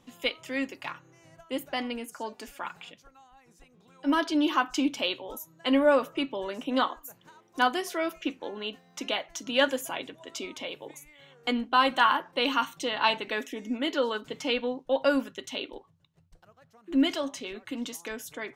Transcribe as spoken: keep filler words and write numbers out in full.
to fit through the gap. This bending is called diffraction. Imagine you have two tables and a row of people linking arms. Now this row of people need to get to the other side of the two tables, and by that they have to either go through the middle of the table or over the table. The middle two can just go straight